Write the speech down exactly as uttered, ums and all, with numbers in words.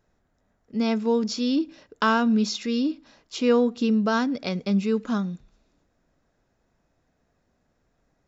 Navroji R Mistri Cheo Kim Ban and Andrew Phang